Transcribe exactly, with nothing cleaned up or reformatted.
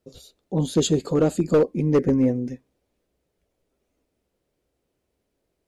Records, un sello discográfico independiente.